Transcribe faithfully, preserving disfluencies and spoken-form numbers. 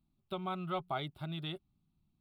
ବର୍ତ୍ତମାନର ପାଇଥାନିରେ